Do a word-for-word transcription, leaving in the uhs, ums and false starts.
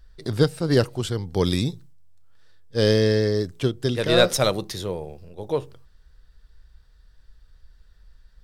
Δεν θα διαρκούσε πολύ. Ε, και τελικά... Γιατί ήταν τσαλαβούτης ο κόκκος.